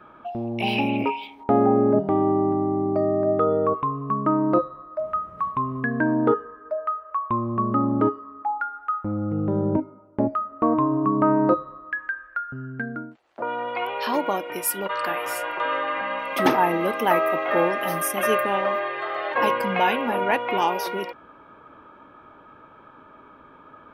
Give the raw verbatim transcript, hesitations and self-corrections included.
Eh... How about this look, guys? Do I look like a bold and sassy girl? I combine my red blouse with